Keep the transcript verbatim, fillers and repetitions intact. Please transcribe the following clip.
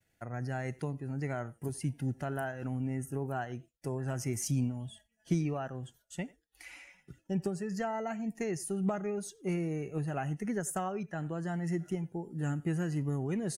raya de todo, empiezan a llegar prostitutas, ladrones, drogadictos, asesinos, jíbaros, ¿sí? Entonces ya la gente de estos barrios, eh, o sea, la gente que ya estaba habitando allá en ese tiempo, ya empieza a decir, bueno, bueno,